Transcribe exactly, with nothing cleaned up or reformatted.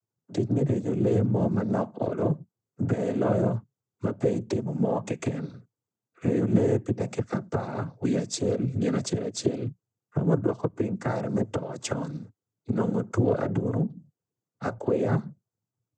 Tic me eni lee mo manok olo ber loyo ma pe itimo moo keken. Ryeyo lee pi dakika apar wie acel nino acel acel romo dwoko piny kare me to con, nwongo two adunu, akwia